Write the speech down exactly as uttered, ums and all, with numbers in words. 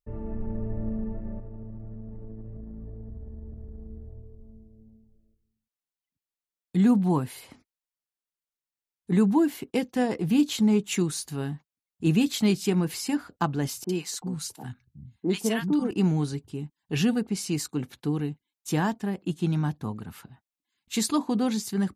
Любовь. Любовь — это вечное чувство и вечная тема всех областей искусства, литературы и музыки, живописи и скульптуры, театра и кинематографа. Число художественных